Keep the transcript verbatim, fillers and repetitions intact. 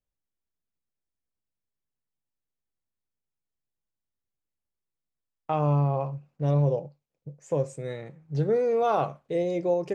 ああ、なるほど。そうですね。自分は英語を結